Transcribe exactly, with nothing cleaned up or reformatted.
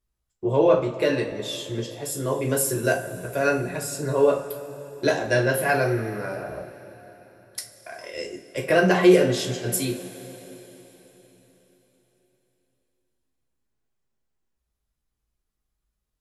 وهو بيتكلم، مش مش تحس ان هو بيمثل، لا انت فعلا حاسس ان هو، لا ده ده فعلا آه، الكلام ده حقيقة، مش مش تمثيل.